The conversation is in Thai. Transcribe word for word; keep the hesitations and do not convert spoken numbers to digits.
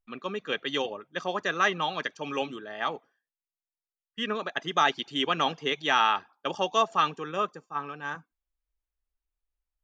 มันก็ไม่เกิดประโยชน์แล้วเขาก็จะไล่น้องออกจากชมรมอยู่แล้วพี่น้องไปอธิบายกี่ทีว่าน้องเทคยาแต่ว่าเขาก็ฟังจนเลิกจะฟังแล้วนะ